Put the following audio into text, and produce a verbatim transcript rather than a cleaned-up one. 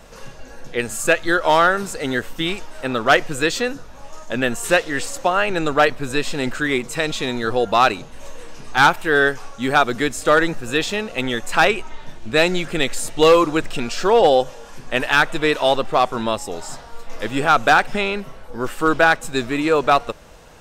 and set your arms and your feet in the right position, and then set your spine in the right position and create tension in your whole body. After you have a good starting position and you're tight, then you can explode with control and activate all the proper muscles. If you have back pain, refer back to the video about the